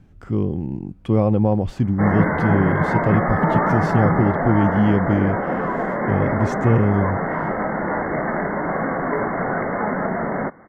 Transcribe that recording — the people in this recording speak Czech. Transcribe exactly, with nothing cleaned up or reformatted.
to já nemám asi důvod se tady pachtit s nějakou odpovědí, aby, abyste